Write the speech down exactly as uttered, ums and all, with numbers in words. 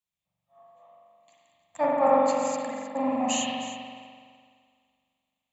Как бороться с грехом мыши?